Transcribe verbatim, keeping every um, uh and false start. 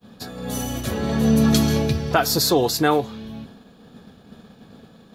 That's the source. Now,